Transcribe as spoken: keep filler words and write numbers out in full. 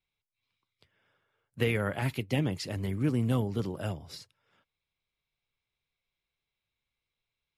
They are academics and they really know little else.